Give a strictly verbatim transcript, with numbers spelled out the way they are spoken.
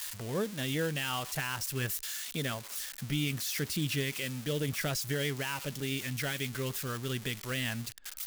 board. Now you're now tasked with, you know, being strategic and building trust very rapidly and driving growth for a really big brand.